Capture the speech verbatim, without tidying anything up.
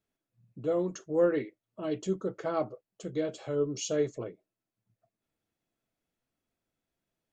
Don't worry, I took a cab to get home safely.